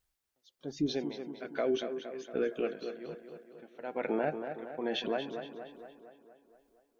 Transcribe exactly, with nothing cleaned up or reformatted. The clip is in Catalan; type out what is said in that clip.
És precisament a causa d'aquesta declaració que fra Bernat reconeix l'àngel.